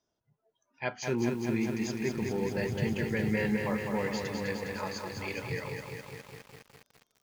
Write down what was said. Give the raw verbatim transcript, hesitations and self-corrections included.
Absolutely despicable that gingerbread men are forced to live in houses made of dough.